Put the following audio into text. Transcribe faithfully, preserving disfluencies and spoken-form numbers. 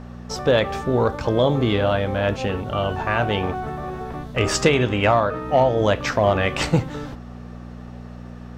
Aspect for Columbia, I imagine, of having a state-of-the-art, all electronic